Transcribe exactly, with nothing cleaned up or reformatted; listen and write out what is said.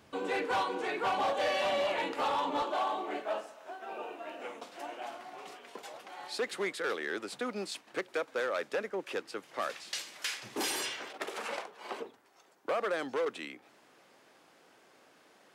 Drink rum, drink rum all day, and come along with us. Six weeks earlier, the students picked up their identical kits of parts. Robert Ambrogi